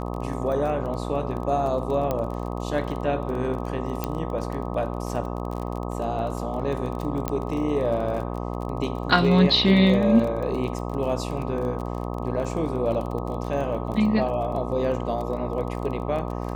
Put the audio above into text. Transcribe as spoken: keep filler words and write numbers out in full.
du voyage en soi, de ne pas avoir chaque étape euh, prédéfinie, parce que bah, ça, ça, ça enlève tout le côté euh, découverte Aventure. et, euh, et exploration de, de la chose. Alors qu'au contraire, quand tu Exact. pars en voyage dans un endroit que tu connais pas,